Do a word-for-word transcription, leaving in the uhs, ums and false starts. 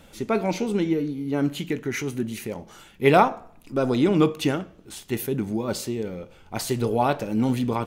C'est pas grand-chose, mais il y, y a un petit quelque chose de différent. Et là, bah, vous voyez, on obtient cet effet de voix assez, euh, assez droite, non vibratoire.